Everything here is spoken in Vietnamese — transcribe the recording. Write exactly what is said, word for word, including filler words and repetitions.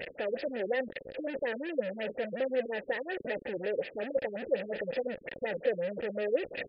sáu trăm mười lăm, năm tám nghìn hai trăm ba mươi ba xã đạt tỷ lệ sáu mươi tám phẩy hai phần trăm, đạt chuẩn nông thôn mới.